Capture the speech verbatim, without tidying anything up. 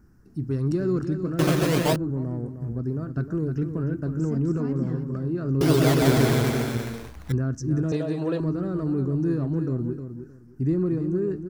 இப்போ எங்கேயாவது ஒரு கிளிக் பண்ணால் பாப்பப் பண்ணுவோம் பார்த்தீங்கன்னா டக்குன்னு கிளிக் பண்ணால் டக்குன்னு நியூ டவுன்லோட் ஓப்பன் ஆகி அதில் வந்து இந்த ஆட்ஸ் இதனால் இது மூலயமா தானே நம்மளுக்கு வந்து அமௌண்ட் வருது. இதே மாதிரி வந்து